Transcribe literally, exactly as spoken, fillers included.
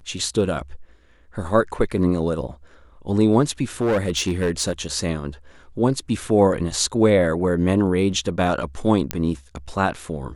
She stood up, her heart quickening a little. Only once before had she heard such a sound, once before in a square where men raged about a point beneath a platform.